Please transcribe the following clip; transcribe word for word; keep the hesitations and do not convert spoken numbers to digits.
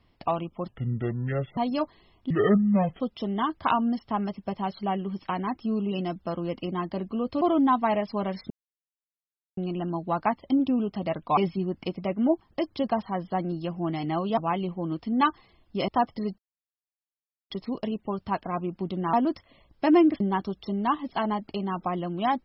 ጣው ሪፖርት እንደሚያሳየው ለእናቶችና ከአምስት ዓመት በታች ላሉ ህፃናት ይውሉ የነበሩ የጤና አገልግሎቶች ኮሮና ቫይረስ ወረርሽኝን ለመዋጋት እንዲውሉ ተደርገዋል። የዚህ ውጤት ደግሞ እጅግ አሳዛኝ የሆነ ነው ያባል የሆኑትና የእታት ድርጅቱ ሪፖርት አቅራቢ ቡድን አሉት በመንግስት እናቶችና ህፃናት ጤና ባለሙያ